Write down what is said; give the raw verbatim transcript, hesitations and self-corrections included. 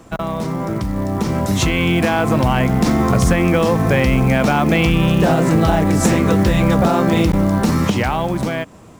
She doesn't like a single thing about me. Doesn't like a single thing about me. She always wears